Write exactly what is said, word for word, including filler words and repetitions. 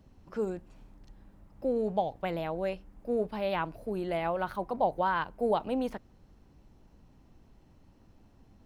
คือกูบอกไปแล้วเว้ยกูพยายามคุยแล้วแล้วเขาก็บอกว่ากูอะไม่มี